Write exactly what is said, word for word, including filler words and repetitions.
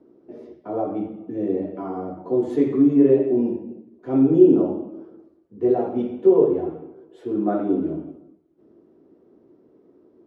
alla, eh, a conseguire un cammino della vittoria sul maligno.